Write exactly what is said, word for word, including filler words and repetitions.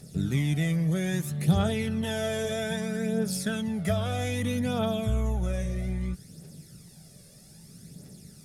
leading with kindness and guiding our way.